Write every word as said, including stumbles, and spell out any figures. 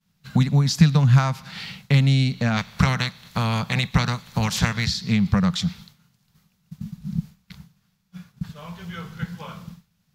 We, we still don't have any uh, product, uh, any product or service in production. So I'll give you a quick one.